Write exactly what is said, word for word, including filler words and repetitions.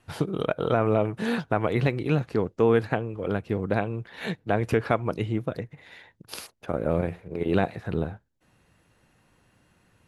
làm làm làm bạn ý là nghĩ là kiểu tôi đang gọi là kiểu đang đang chơi khăm bạn ý vậy. Trời ơi, nghĩ lại thật là